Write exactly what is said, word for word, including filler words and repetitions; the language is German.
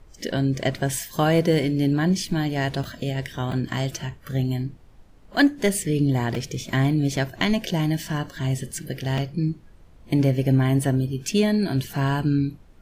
und etwas Freude in den manchmal ja doch eher grauen Alltag bringen. Und deswegen lade ich dich ein, mich auf eine kleine Farbreise zu begleiten, in der wir gemeinsam meditieren und Farben